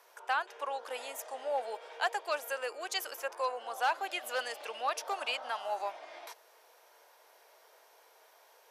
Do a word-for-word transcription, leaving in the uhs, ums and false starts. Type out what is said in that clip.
диктант про українську мову, а також взяли участь у святковому заході «Дзвени струмочком. Рідна мова».